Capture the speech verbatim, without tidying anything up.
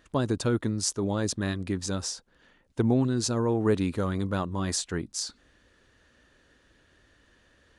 by the tokens the wise man gives us, the mourners are already going about my streets.